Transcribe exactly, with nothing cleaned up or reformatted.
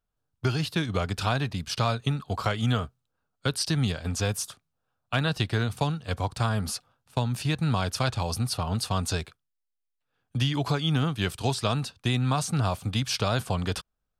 Berichte über Getreidediebstahl in Ukraine. Özdemir entsetzt. Ein Artikel von Epoch Times vom vierten Mai zweitausendzweiundzwanzig. Die Ukraine wirft Russland den massenhaften Diebstahl von Getreide